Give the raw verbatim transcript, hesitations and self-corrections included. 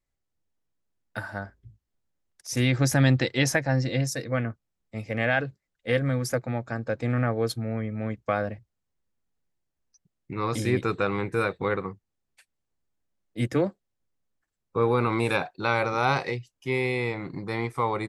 Ajá. Sí, justamente esa canción, ese, bueno, en general, él me gusta cómo canta, tiene una voz muy, muy padre. No, sí, ¿Y, totalmente de acuerdo. ¿y tú? Pues bueno, mira, la verdad es que de mis favoritos